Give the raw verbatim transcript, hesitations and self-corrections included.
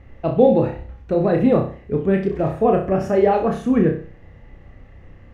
a bomba, então vai vir, ó, eu ponho aqui para fora para sair água suja.